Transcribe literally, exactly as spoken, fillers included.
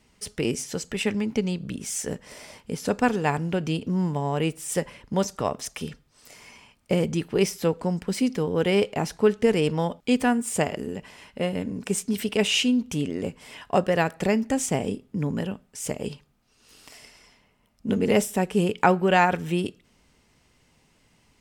spesso, specialmente nei bis, e sto parlando di Moritz Moszkowski. Eh, di questo compositore ascolteremo Étincelle, eh, che significa scintille, opera trentasei, numero sei. Non mi resta che augurarvi